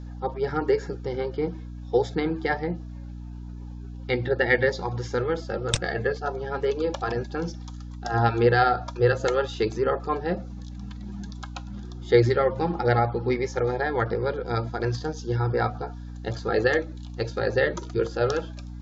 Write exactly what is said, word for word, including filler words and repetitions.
अब यहाँ देख सकते हैं कि होस्ट नेम क्या है, enter the address of the server, server का एड्रेस आप यहाँ देंगे। फॉर इंस्टेंस मेरा मेरा सर्वर शेखजी डॉट कॉम है, शेखजी डॉट कॉम। अगर आपको कोई भी सर्वर है वॉट एवर, फॉर इंस्टेंस यहाँ पे आपका x Y Z x Y Z your server